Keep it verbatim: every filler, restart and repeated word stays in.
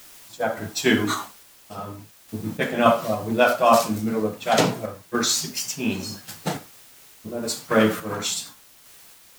chapter two. Um, we'll be picking up, uh, we left off in the middle of chapter, uh, verse sixteen. Let us pray first.